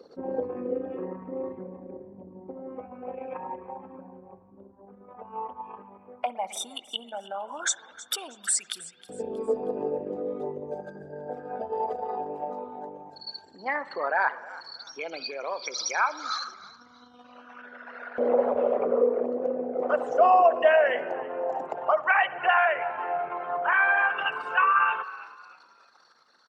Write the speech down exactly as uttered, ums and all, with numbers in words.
Εν αρχή είναι ο λόγος και η μουσική. Μια φορά και έναν καιρό, παιδιά μου. A sore day, a red day, and the sun.